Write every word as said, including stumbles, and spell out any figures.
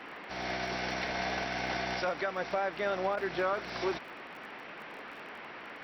So I've got my five gallon water jug.